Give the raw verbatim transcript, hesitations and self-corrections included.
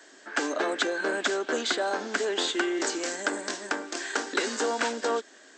我熬着这悲伤的时间，连做梦都